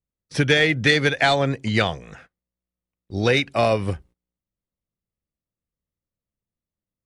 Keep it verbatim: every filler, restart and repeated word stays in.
today, David Allen Young, late of